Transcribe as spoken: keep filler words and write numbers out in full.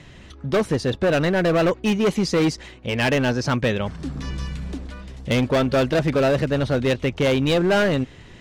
doce se esperan en Arévalo y dieciséis en Arenas de San Pedro. En cuanto al tráfico, la D G T nos advierte que hay niebla en